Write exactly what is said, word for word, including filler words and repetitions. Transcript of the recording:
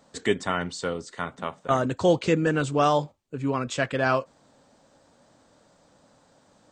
It's good times, so it's kind of tough. Uh, Nicole Kidman as well, if you want to check it out.